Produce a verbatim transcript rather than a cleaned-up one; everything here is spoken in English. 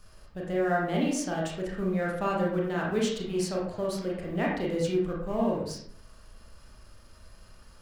But there are many such with whom your father would not wish to be so closely connected as you propose.